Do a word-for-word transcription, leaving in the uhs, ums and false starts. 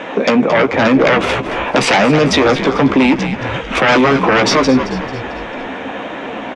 and all kind of assignments you have to complete for your courses. And